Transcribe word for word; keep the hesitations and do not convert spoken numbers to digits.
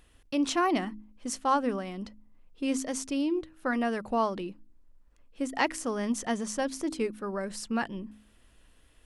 In China, his fatherland, he is esteemed for another quality, his excellence as a substitute for roast mutton.